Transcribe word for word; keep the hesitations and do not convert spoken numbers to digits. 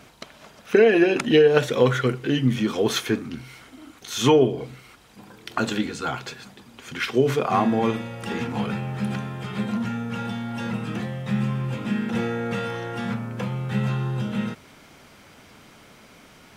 Werdet ihr das auch schon irgendwie rausfinden. So, also wie gesagt, für die Strophe A-Moll, D-Moll.